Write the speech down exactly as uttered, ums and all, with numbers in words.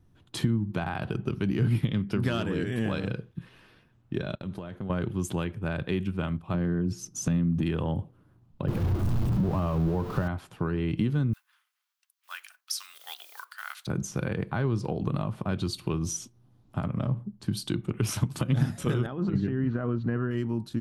too bad at the video game to Got really it, yeah. play it. Yeah, and Black and White was like that. Age of Empires, same deal. Like uh, Warcraft three, even like some World of Warcraft, I'd say. I was old enough. I just was, I don't know, too stupid or something. To, and that was a series I was never able to